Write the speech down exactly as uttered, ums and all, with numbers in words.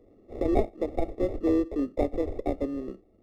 Select the fastest way to Duchess Avenue.